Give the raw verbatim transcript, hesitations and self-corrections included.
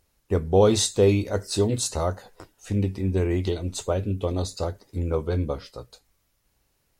Der Boys’ Day-Aktionstag findet in der Regel am zweiten Donnerstag im November statt.